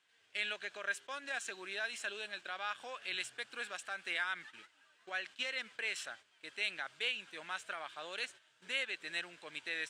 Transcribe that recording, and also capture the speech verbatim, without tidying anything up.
En lo que corresponde a seguridad y salud en el trabajo, el espectro es bastante amplio. Cualquier empresa que tenga veinte o más trabajadores debe tener un comité de